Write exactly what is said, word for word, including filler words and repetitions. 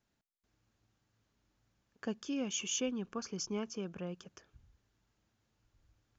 какие ощущения после снятия брекет